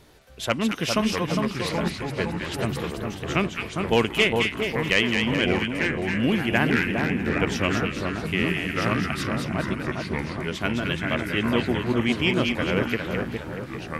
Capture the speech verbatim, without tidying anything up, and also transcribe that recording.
Sabemos que son, sabemos que son, que son. ¿Por qué? Porque hay un número muy grande de personas que son asintomáticas. Los andan esparciendo cucurbitinos cada vez que